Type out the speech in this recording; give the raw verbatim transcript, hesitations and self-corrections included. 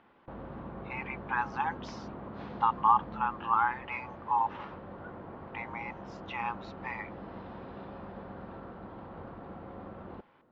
He represents the northern riding of Timmins James Bay.